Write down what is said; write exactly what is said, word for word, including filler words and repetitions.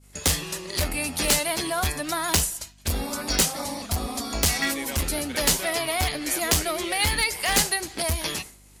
Lo que quieren los demás. Mucha interferencia no me deja de entender.